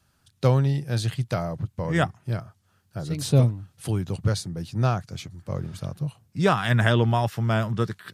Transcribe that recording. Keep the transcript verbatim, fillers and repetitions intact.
Tony en zijn gitaar op het podium. Ja. ja. Nou, dat toch, voel je toch best een beetje naakt als je op een podium staat, toch? Ja, en helemaal voor mij, omdat ik